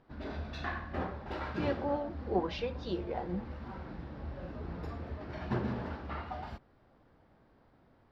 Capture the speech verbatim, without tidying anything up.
约估五十几人。